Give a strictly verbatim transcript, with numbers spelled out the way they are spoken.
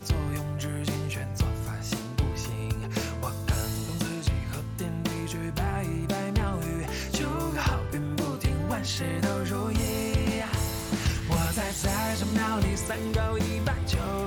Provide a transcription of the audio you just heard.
作用至今选择发现不行，我感动自己和点笔去拜一拜庙宇，求个好运不停，万事都如意。我在财神庙里三高一拜求